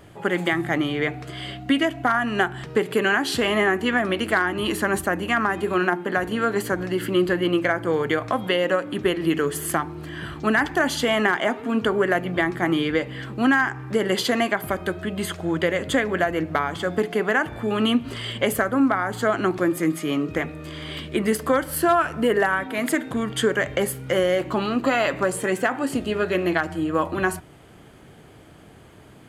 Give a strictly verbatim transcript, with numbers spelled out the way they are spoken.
Oppure Biancaneve. Peter Pan, perché non ha scene, nativi americani sono stati chiamati con un appellativo che è stato definito denigratorio, ovvero i pelli rossa. Un'altra scena è appunto quella di Biancaneve, una delle scene che ha fatto più discutere, cioè quella del bacio, perché per alcuni è stato un bacio non consenziente. Il discorso della cancel culture è, è comunque può essere sia positivo che negativo. Una